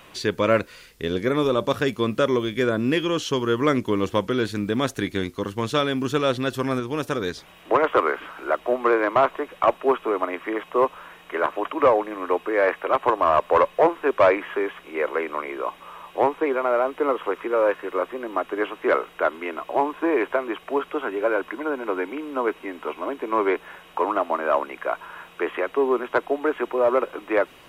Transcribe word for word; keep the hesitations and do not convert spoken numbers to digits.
separar el grano de la paja y contar lo que queda negro sobre blanco en los papeles de Maastricht. El corresponsal en Bruselas, Nacho Hernández, buenas tardes. Buenas tardes. La cumbre de Maastricht ha puesto de manifiesto que la futura Unión Europea estará formada por once países y el Reino Unido. once irán adelante en lo que se refiere a la legislación en materia social. También once están dispuestos a llegar al primero de enero de mil novecientos noventa y nueve con una moneda única. Pese a todo, en esta cumbre se puede hablar de